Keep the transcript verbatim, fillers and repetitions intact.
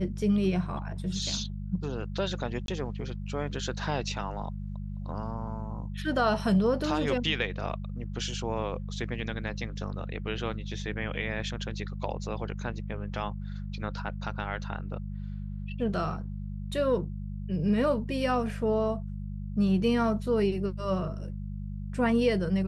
经历也好啊，就是这样。是，但是感觉这种就是专业知识太强了，嗯，是的，很多都是它有壁垒的，你不是说随便就能跟他竞争的，也不是说你去随便用 A I 生成几个稿子或者看几篇文章就能谈侃侃而谈的。是的，就没有必要说你一定要做一个专业的那个。